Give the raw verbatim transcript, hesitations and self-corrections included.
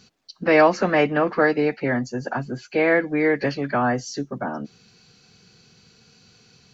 They also made noteworthy appearances as the Scared Weird Little Guys superband.